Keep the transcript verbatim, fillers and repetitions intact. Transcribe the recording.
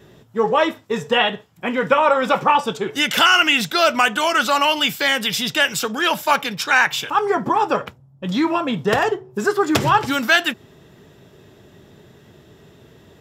Your wife is dead, and your daughter is a prostitute. The economy's good. My daughter's on OnlyFans, and she's getting some real fucking traction. I'm your brother, and you want me dead? Is this what you want? You invented...